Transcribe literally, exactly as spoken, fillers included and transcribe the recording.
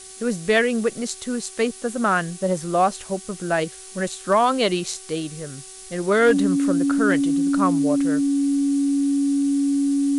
It was bearing witness to his faith as a man that has lost hope of life, when a strong eddy stayed him and whirled him from the current into the calm water.